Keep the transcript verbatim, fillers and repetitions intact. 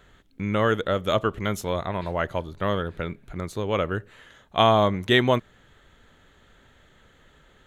north of the Upper Peninsula. I don't know why I called it Northern Pen- Peninsula, whatever. Um, game one.